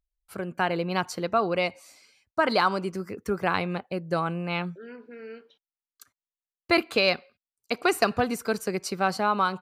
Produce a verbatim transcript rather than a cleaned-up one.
affrontare le minacce e le paure, parliamo di true crime e donne. Mm-hmm. Perché, e questo è un po' il discorso che ci facevamo anche